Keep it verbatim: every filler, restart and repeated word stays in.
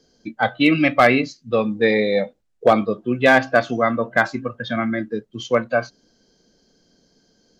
aquí en mi país, donde cuando tú ya estás jugando casi profesionalmente, tú sueltas